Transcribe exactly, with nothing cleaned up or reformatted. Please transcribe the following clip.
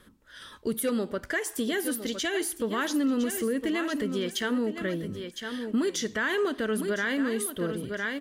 У цьому подкасті я зустрічаюсь з поважними мислителями та діячами України. Ми читаємо та розбираємо історії.